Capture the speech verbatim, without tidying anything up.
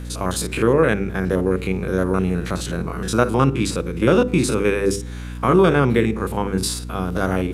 are secure and, and they're working, they're running in a trusted environment. So that's one piece of it. The other pice of it is, how do I know I'm getting performance uh, that I